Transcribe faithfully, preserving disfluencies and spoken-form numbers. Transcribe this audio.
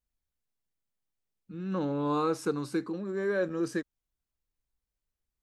Nossa, não sei como, é, não sei.